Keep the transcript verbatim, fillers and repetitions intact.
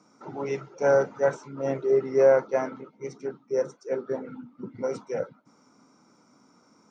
with the catchment area can request their children to cluster.